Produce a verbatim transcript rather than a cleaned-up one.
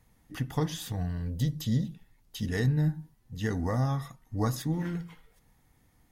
Les plus proches sont Diti, Tilène, Diaouar, Ouassoul.